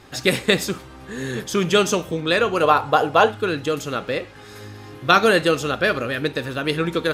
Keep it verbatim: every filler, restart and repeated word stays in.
Es que es un, es un Johnson junglero. Bueno, va, va, va con el Johnson A P. Va con el Johnson A P, pero obviamente Cesnami es el único que